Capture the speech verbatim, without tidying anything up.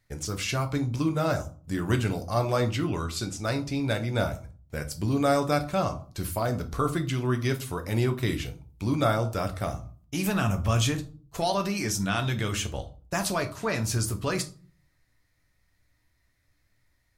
of shopping Blue Nile, the original online jeweler since nineteen ninety-nine. That's Blue Nile dot com to find the perfect jewelry gift for any occasion. Blue Nile dot com. Even on a budget, quality is non-negotiable. That's why Quince is the place